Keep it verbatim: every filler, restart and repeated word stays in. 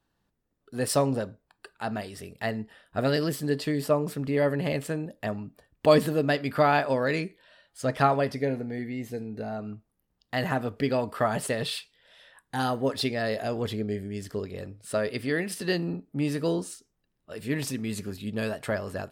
the songs are amazing. And I've only listened to two songs from Dear Evan Hansen, and both of them make me cry already. So I can't wait to go to the movies and um and have a big old cry sesh uh, watching a uh, watching a movie musical again. So if you're interested in musicals, if you're interested in musicals, you know that trailer's out